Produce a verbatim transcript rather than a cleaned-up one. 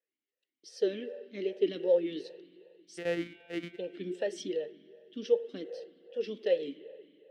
Seule, elle était laborieuse. Une plume facile, toujours prête, toujours taillée.